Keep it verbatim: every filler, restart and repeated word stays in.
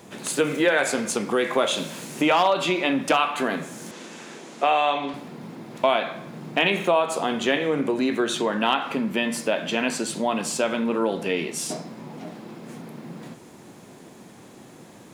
Some, yeah, some some great question. Theology and doctrine. Um, all right. Any thoughts on genuine believers who are not convinced that Genesis one is seven literal days?